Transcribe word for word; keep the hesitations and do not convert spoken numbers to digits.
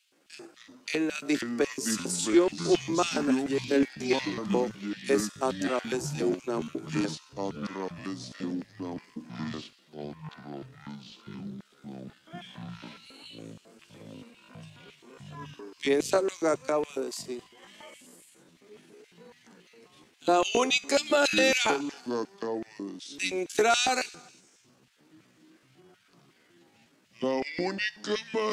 En la dispensación humana y en el tiempo es a través de una mujer. Piensa lo que acabo de decir. La única manera de entrar, la única manera